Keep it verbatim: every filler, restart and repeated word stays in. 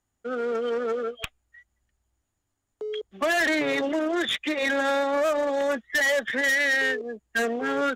बड़ी मुश्किलों से फिर संभल